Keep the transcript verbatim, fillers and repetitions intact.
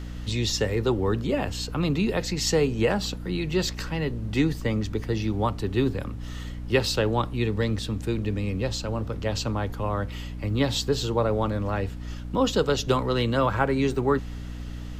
you say the word yes? I mean, do you actually say yes, or you just kind of do things because you want to do them? Yes, I want you to bring some food to me, and yes, I want to put gas in my car, and yes, this is what I want in life. Most of us don't really know how to use the word